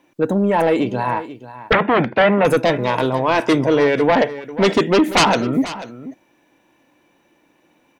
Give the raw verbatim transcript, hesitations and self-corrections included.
แล้วต้องมีอะไรอีกล่ะก็ตื่นเต้นเราจะแต่งงานแล้วว่าติมทะเลด้วยไม่คิดไม่ฝัน